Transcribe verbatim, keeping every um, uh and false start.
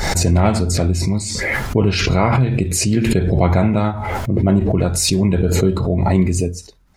Nationalsozialismus wurde Sprache gezielt für Propaganda und Manipulation der Bevölkerung eingesetzt.